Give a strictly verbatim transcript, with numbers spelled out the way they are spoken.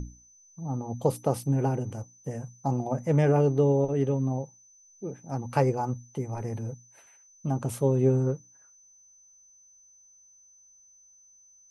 あの、コスタスメラルダって、あの、エメラルド色の、うあの、海岸って言われる、なんかそういう